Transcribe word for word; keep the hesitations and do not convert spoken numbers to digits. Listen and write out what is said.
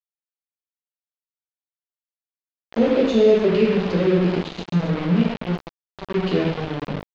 Сколько человек погибло в твоем времени в Африке?